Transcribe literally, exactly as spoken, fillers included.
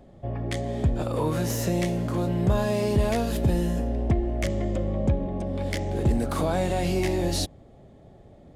I overthink what might have been, but in the quiet I hear a